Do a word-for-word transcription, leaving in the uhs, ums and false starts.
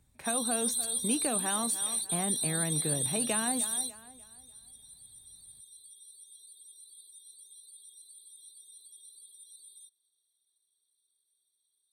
Co-hosts Nico House and Aaron Good. Hey guys.